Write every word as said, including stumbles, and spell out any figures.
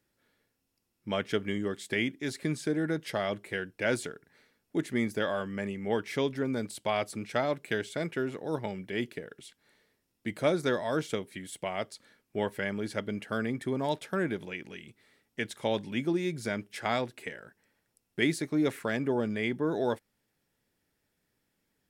Much of New York State is considered a child care desert, which means there are many more children than spots in child care centers or home daycares. Because there are so few spots, more families have been turning to an alternative lately. It's called legally exempt child care. Basically, a friend or a neighbor or a